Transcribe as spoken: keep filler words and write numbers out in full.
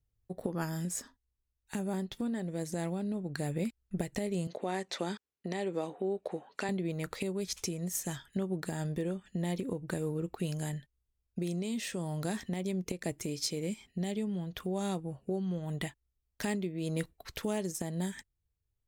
Okubanza, abantu boona nibazaarwa n'obugabe batari nkwatwa nari bahuuku kandi baine kuheebwa ekitiinisa n'obugambiro nari obugabe burikwingana. Baine enshonga nari emiteekateekere nari omuntu waabo w'omunda kandi baine kutwarizana